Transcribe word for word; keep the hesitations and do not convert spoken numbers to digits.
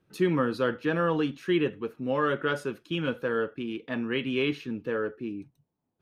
Tumors are generally treated with more aggressive chemotherapy and radiation therapy.